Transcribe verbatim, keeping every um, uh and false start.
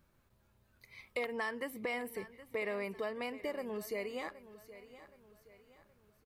Hernández vence, pero eventualmente renunciaría.